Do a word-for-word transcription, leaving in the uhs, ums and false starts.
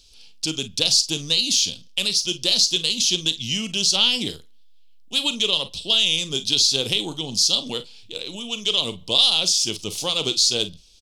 to the destination, and it's the destination that you desire. We wouldn't get on a plane that just said, hey, we're going somewhere. We wouldn't get on a bus if the front of it said,